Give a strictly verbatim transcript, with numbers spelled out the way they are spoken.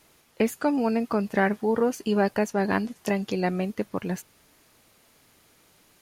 Es común encontrar burros y vacas vagando tranquilamente por las